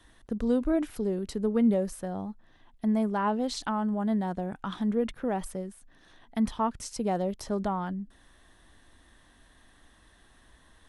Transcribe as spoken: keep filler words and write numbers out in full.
The bluebird flew to the window-sill, and they lavished on one another a hundred caresses, and talked together till dawn.